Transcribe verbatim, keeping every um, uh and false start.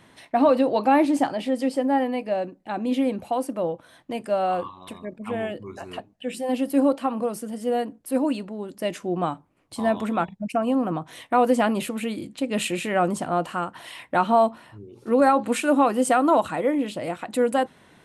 然后我就我刚开始想的是，就现在的那个啊，《Mission Impossible》那个就是啊，不汤姆·是呃他克鲁斯，就是现在是最后汤姆克鲁斯他现在最后一部在出嘛，现在不是马啊，上要上映了嘛？然后我在想，你是不是以这个时事让你想到他？然后嗯，如果要不是的话，我就想，那我还认识谁呀？还就是在